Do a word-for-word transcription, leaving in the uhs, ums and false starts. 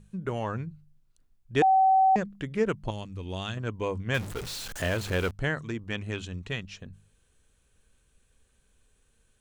Dorn did attempt to get upon the line above Memphis, as had apparently been his intention.